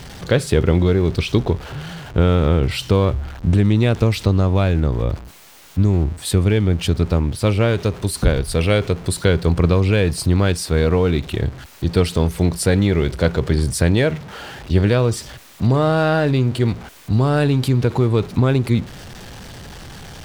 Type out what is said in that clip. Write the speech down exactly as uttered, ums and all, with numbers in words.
В подкасте я прям говорил эту штуку, э, что для меня то, что Навального, ну, все время что-то там сажают, отпускают, сажают, отпускают, он продолжает снимать свои ролики, и то, что он функционирует как оппозиционер, являлось маленьким, маленьким такой вот, маленькой...